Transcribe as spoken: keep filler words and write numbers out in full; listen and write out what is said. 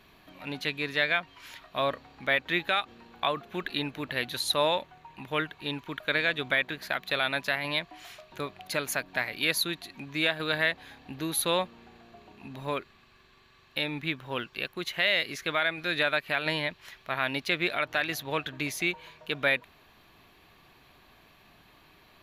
नीचे गिर जाएगा। और बैटरी का आउटपुट इनपुट है जो सौ वोल्ट इनपुट करेगा, जो बैटरी से आप चलाना चाहेंगे तो चल सकता है। ये स्विच दिया हुआ है दो सौ वोल्ट एम वी वोल्ट या कुछ है, इसके बारे में तो ज़्यादा ख्याल नहीं है, पर हाँ नीचे भी अड़तालीस वोल्ट डीसी के बैट